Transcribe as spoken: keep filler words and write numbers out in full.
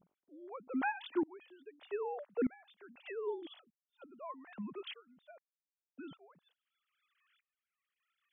What the master wishes to kill, the master kills, said the dog man with a certain sadness in his voice.